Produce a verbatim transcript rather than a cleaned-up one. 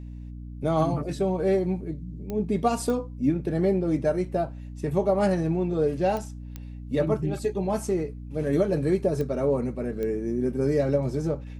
No, es un, eh, un tipazo y un tremendo guitarrista. Se enfoca más en el mundo del jazz. Y aparte no sé cómo hace. Bueno, igual la entrevista va a ser para vos, no para el, el otro día hablamos de eso.